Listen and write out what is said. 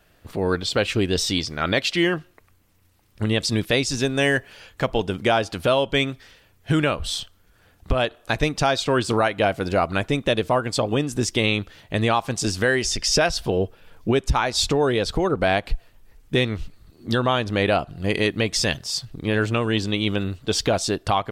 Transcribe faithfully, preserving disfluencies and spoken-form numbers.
forward, especially this season. Now, next year, when you have some new faces in there, a couple of guys developing, who knows? But I think Ty Storey's the right guy for the job. And I think that if Arkansas wins this game and the offense is very successful with Ty Storey as quarterback, then your mind's made up. It, it makes sense. You know, there's no reason to even discuss it, talk